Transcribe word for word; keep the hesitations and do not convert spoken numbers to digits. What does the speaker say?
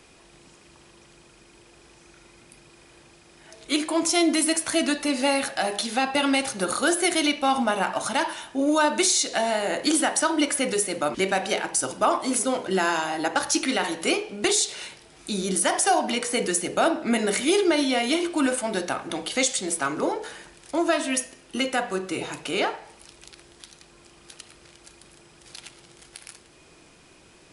Ils contiennent des extraits de thé vert euh, qui va permettre de resserrer les pores mara okhra ou euh, ils absorbent l'excès de sébum. Les papiers absorbants, ils ont la, la particularité bish ils absorbent l'excès de sébum من غير ما يهلكوا le fond de teint. Donc كيفاش باش نستعملوهم؟ On va juste les tapoter هكايا.